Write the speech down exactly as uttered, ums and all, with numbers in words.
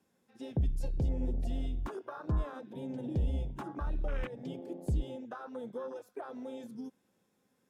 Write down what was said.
девять один иди, по мне адреналин, Мальборо никотин, да мой голос прямо из глубины.